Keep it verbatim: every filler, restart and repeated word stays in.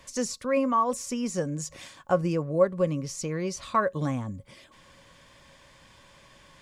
to stream all seasons of the award-winning series Heartland.